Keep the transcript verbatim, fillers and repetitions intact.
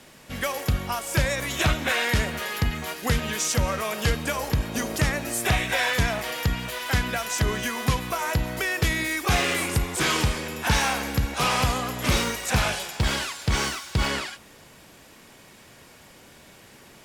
Go, I said, young man, when you're short on your dough, you can stay there, and I'm sure you will find many ways to have a good time.